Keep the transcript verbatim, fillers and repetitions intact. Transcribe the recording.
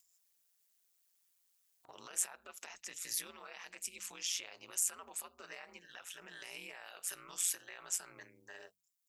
والله ساعات بفتح التلفزيون واي حاجة تيجي في وشي يعني، بس انا بفضل يعني الافلام اللي هي في النص، اللي هي مثلا من